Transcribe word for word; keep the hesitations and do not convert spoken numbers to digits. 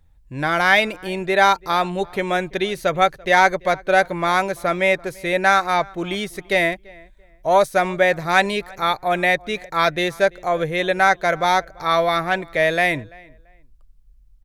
नारायण इन्दिरा आ मुख्यमन्त्रीसभक त्यागपत्रक माङ समेत सेना आ पुलिसकेँ असंवैधानिक आ अनैतिक आदेशक अवहेलना करबाक आह्वान कयलनि।